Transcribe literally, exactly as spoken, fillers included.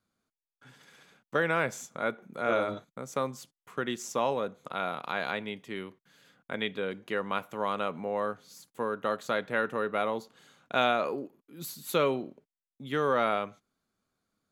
Very nice. That uh, uh, that sounds pretty solid. Uh, I I need to I need to gear my Thrawn up more for dark side territory battles. Uh, so you're uh,